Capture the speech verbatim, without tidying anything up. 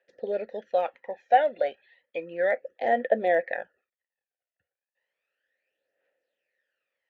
political thought profoundly in Europe and America.